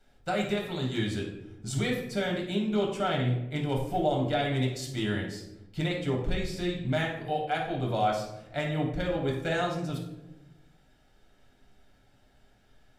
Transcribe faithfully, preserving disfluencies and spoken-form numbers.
They definitely use it. Zwift turned indoor training into a full-on gaming experience. Connect your P C, Mac or Apple device and you'll pedal with thousands of